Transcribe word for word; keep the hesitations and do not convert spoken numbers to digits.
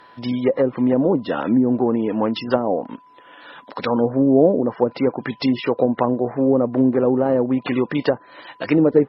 zaidi ya elfu mia moja miongoni mwa nchi zao. Mkutano huo unafuatia kupitishwa kwa mpango huo na bunge la Ulaya wiki iliyopita, lakini mataifa